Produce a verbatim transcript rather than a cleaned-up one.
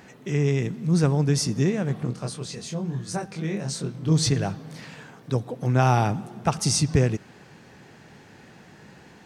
Et nous avons décidé, avec notre association, de nous atteler à ce dossier-là. Donc on a participé à